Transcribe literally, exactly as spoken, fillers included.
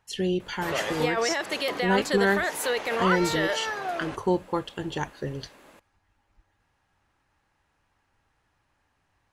three parish wards. Yeah, we have to get down Nightmare, to the front so we can watch it. And Coalport and Jackfield.